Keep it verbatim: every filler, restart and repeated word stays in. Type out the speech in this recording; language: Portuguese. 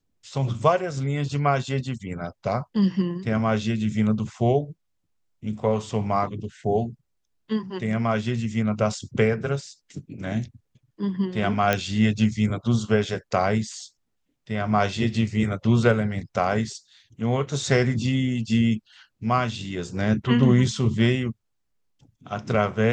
São várias linhas de magia divina, tá? Tem Uhum, a magia divina do fogo, em qual eu sou mago do fogo. Tem a uhum, magia divina das pedras, né? Tem a uhum, magia divina dos vegetais, tem a magia divina dos elementais e uma outra série de, de magias, né? Tudo uhum, isso veio através